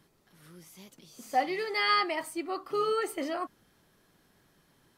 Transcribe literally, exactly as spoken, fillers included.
Vous êtes ici. Salut Luna, merci beaucoup, c'est gentil.